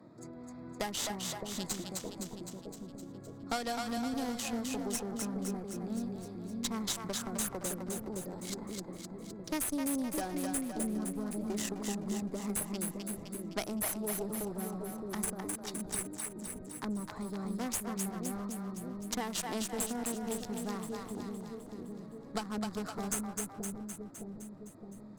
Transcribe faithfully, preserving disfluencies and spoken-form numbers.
در شب هیچی حالا همه اشراف بزرگان مدینه چشم به خواستگاری او داشتند. کسی نمی‌دانست این موارد شکوهمند هستی و انسیه خورا از آن چیست. اما پیامبر صلی الله چشم انتظار اینه که وحی و همه خواست